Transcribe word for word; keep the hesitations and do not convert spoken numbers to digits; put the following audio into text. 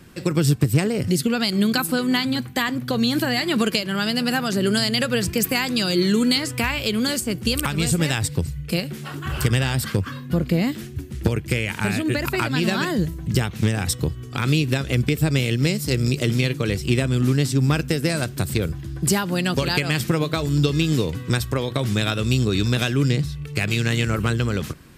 ¿Cuerpos especiales? Discúlpame, nunca fue un año tan comienzo de año, porque normalmente empezamos el uno de enero, pero es que este año el lunes cae en uno de septiembre. A mí eso ser? me da asco. ¿Qué? Que me da asco. ¿Por qué? Porque a, es un perfecto manual. Dame, ya, me da asco. A mí, da, empiézame el mes, el, el miércoles, y dame un lunes y un martes de adaptación. Ya, bueno, Porque claro. Porque me has provocado un domingo, me has provocado un mega domingo y un mega lunes, que a mí un año normal no me lo